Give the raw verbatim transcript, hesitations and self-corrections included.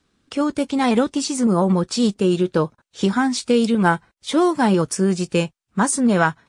狂的なエロティシズムを用いていると批判しているが、生涯を通じて、マスネは